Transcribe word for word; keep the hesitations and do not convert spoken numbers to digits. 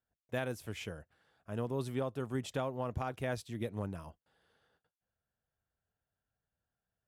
That is for sure. I know those of you out there have reached out and want a podcast, you're getting one now.